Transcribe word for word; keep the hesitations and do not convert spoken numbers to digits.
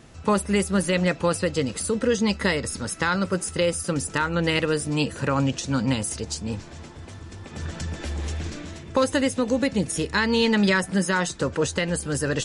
Postali smo zemlja posvađanih supružnika jer smo stalno pod stresom, stalno nervozni, hronično nesrećni. Postali smo gubitnici, a nije nam jasno zašto. Pošteno smo završili